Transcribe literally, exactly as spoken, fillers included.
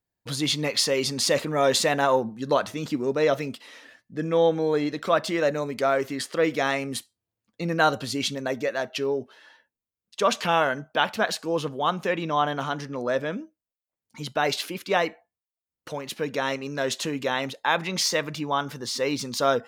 position next season, second row centre, or you'd like to think he will be. I think the normally the criteria they normally go with is three games in another position and they get that duel. Josh Curran, back-to-back scores of one thirty-nine and one eleven. He's based fifty-eight points per game in those two games, averaging seventy-one for the season. So